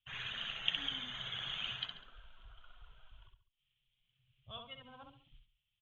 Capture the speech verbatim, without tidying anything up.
Oke teman-teman.